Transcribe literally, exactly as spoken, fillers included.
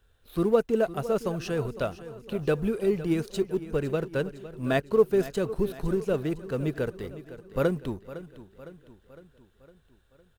सुरुवातीला असा संशय होता की डब्ल्यूएलडीएसचे उत्परिवर्तन मॅक्रोफेजच्या घुसखोरीचा वेग कमी करते, परंतु